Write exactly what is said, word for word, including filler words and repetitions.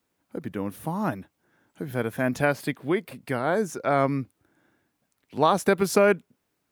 Hope you're doing fine. Hope you've had a fantastic week, guys. Um, last episode,